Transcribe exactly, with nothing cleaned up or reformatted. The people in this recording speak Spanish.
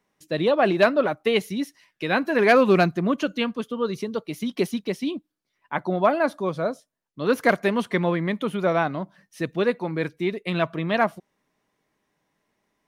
estaría validando la tesis que Dante Delgado durante mucho tiempo estuvo diciendo que sí, que sí, que sí. A cómo van las cosas, no descartemos que Movimiento Ciudadano se puede convertir en la primera